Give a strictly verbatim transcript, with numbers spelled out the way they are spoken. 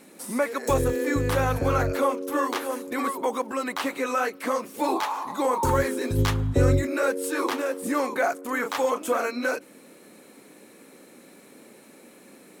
Make a bust a few times when I come through. Then we smoke a blunt and kick it like kung fu. You going crazy in this, young, you nut too. You don't got three or four, I'm trying to nut.